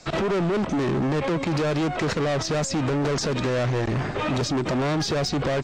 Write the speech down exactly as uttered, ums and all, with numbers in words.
पूरे मुल्क में नोटों की जारियत के खिलाफ सियासी दंगल सज गया है, जिसमें तमाम सियासी पार्टी